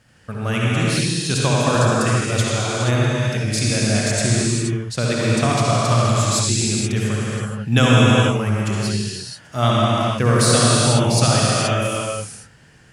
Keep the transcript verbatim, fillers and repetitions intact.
languages, just all cards on the table. That's what I land. I think we see that next too. So I think when he talks about tongues, he's speaking of different known languages. Um, there are some alongside of